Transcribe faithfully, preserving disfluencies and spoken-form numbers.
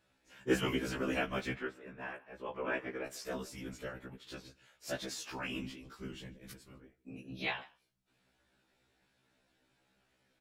This movie doesn't really have much interest in that as well, but when I think of that Stella Stevens character, which is just such a strange inclusion in this movie. Yeah.